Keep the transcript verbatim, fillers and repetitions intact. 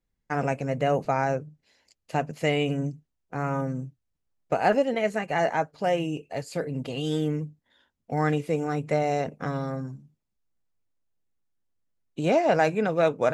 kind of like an adult vibe type of thing. Um, but other than that, it's like I, I play a certain game or anything like that. Um, yeah, like, you know, but what